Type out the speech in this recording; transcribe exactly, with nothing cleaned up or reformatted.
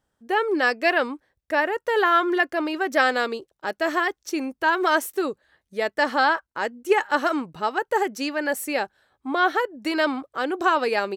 इदं नगरं करतलाम्लकमिव जानामि, अतः चिन्ता मास्तु, यतः अद्य अहं भवतः जीवनस्य महद्दिनम् अनुभावयामि।